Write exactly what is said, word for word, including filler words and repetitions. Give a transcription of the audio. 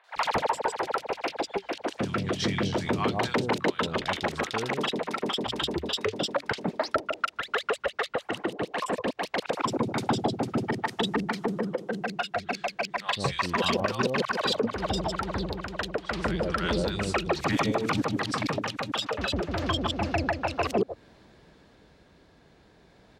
You can choose the octave going up and further.